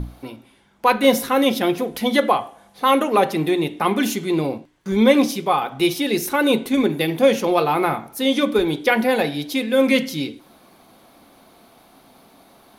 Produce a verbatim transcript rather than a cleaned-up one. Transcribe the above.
Paden Sani Shangshu Tenjaba, Sando La Jinduni, Tambul Shibino, Gumeng Shiba, Deshili Sani Tumen Demton Shawalana, Zenjo Bemi Jantela Yichi Lungeji.